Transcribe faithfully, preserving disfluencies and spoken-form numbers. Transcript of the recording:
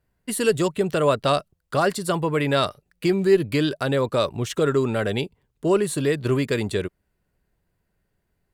పోలీసుల జోక్యం తర్వాత కాల్చి చంపబడిన కిమ్వీర్ గిల్ అనే ఒక ముష్కరుడు ఉన్నాడని పోలీసులే ధృవీకరించారు.